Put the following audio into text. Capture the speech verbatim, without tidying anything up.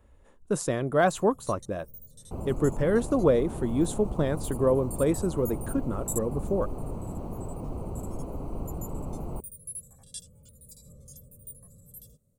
The sandgrass works like that. It prepares the way for useful plants to grow in places where they could not grow before.